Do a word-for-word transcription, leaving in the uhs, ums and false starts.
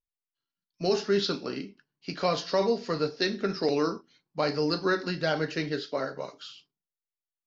Most recently, he caused trouble for the Thin Controller by deliberately damaging his firebox.